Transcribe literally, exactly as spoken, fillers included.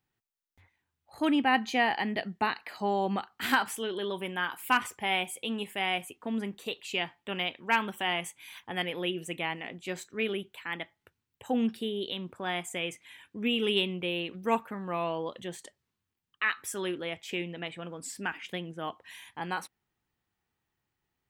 Honey Badger and Back Home, absolutely loving that. Fast pace, in your face, it comes and kicks you, doesn't it, round the face, and then it leaves again. Just really kind of punky in places, really indie, rock and roll, just absolutely a tune that makes you want to go and smash things up, and that's